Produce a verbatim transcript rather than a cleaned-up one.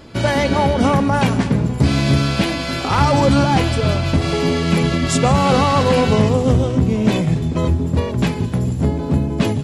Thing on her mind, I would like to start all over again.